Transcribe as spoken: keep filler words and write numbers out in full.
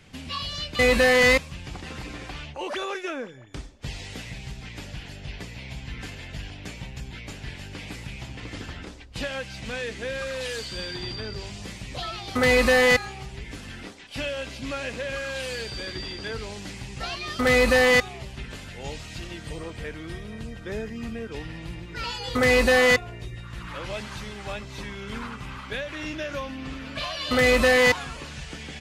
Mayday! Okawari! Catch my head, berry melon. Mayday! Catch my head, berry melon. Mayday! Ochi ni korogeru berry melon. Mayday! One two one two berry melon. Mayday!